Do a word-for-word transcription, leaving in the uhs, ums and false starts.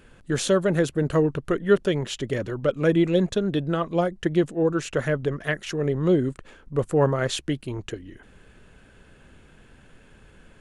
Your servant has been told to put your things together, but Lady Linton did not like to give orders to have them actually moved before my speaking to you."